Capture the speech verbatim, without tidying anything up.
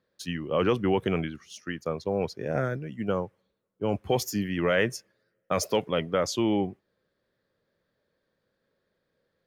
see you. I'll just be walking on the street and someone will say, yeah, I know you now. You're on Pulse T V, right? And stuff like that. So